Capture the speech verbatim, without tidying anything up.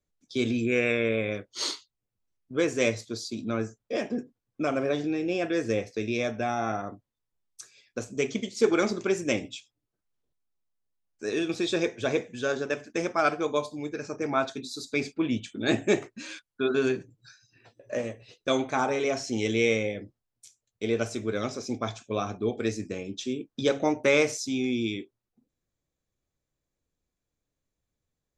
que ele é do exército, assim, nós, é, não, na verdade nem é do exército, ele é da, da, da equipe de segurança do presidente. Eu não sei se já, já, já deve ter reparado que eu gosto muito dessa temática de suspense político, né? É, então, o cara, ele é assim, ele é, ele é da segurança, assim, particular do presidente, e acontece...